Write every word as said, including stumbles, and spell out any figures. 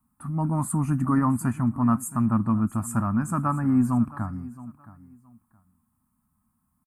mogą służyć gojące się ponad standardowy czas rany zadane jej ząbkami.